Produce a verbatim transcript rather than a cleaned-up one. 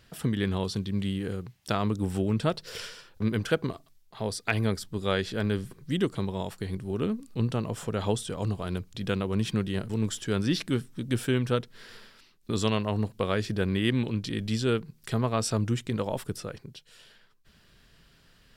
Familienhaus, in dem die äh, Dame gewohnt hat, im, im Treppenhaus-Eingangsbereich eine Videokamera aufgehängt wurde und dann auch vor der Haustür auch noch eine, die dann aber nicht nur die Wohnungstür an sich ge- gefilmt hat, sondern auch noch Bereiche daneben, und die, diese Kameras haben durchgehend auch aufgezeichnet.